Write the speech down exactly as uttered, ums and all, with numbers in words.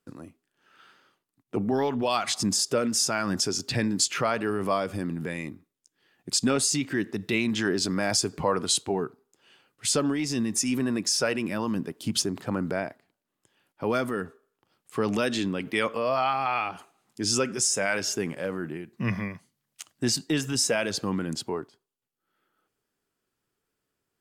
The world watched in stunned silence as attendants tried to revive him in vain. It's no secret that danger is a massive part of the sport. For some reason, it's even an exciting element that keeps them coming back. However, for a legend like Dale, ah, this is like the saddest thing ever, dude. Mm-hmm. This is the saddest moment in sports.